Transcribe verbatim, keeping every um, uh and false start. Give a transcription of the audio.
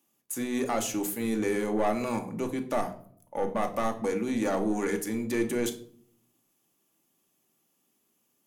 tí aṣòfin ilé wa náà dókítà Ọbátà pẹ̀lú ìyàwó rẹ̀ ti ń jẹ́jọ́